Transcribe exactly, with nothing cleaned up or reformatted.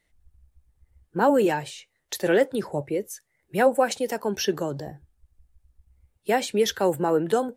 Mały Jaś, czteroletni chłopiec, miał właśnie taką przygodę. Jaś mieszkał w małym domku